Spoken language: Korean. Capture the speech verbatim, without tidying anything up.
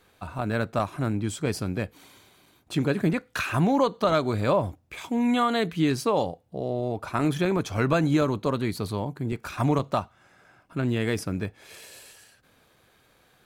내렸다 하는 뉴스가 있었는데 지금까지 굉장히 가물었다라고 해요. 평년에 비해서 어, 강수량이 뭐 절반 이하로 떨어져 있어서 굉장히 가물었다 하는 이야기가 있었는데